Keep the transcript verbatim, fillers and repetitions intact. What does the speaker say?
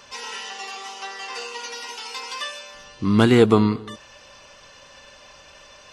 مەلێ بم